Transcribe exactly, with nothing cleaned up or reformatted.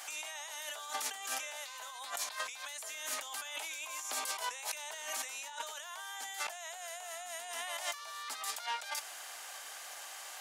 quiero, te quiero y me siento feliz de quererte y adorarte.